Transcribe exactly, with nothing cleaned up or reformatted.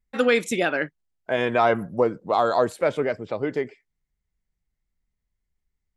the wave together. And I'm with our, our special guest, Michelle Hutig.